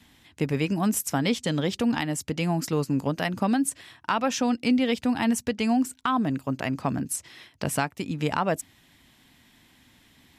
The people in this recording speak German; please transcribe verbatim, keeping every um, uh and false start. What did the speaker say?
Wir bewegen uns zwar nicht in Richtung eines bedingungslosen Grundeinkommens, aber schon in die Richtung eines bedingungsarmen Grundeinkommens. Das sagte I W Arbeits